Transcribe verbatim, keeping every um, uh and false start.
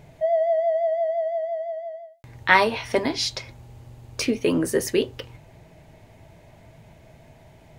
I finished two things this week.